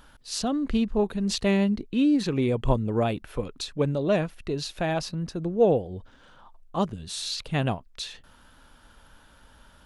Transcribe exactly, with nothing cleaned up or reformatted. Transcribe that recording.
Some people can stand easily upon the right foot when the left is fastened to the wall. Others cannot.